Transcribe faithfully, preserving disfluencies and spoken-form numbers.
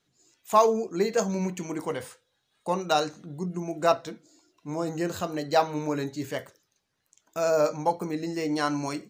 faaw liy tax mu mucc mu di ko def kon daal gudd mu gàtt mooy ngeen xam ne jàmm moo leen ciy fekk mbokk mi liñ lay ñaan mooy